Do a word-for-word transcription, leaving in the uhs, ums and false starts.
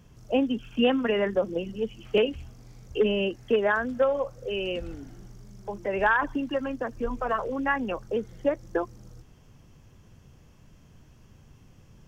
en diciembre del dos mil dieciséis, eh, quedando eh, postergada su implementación para un año, excepto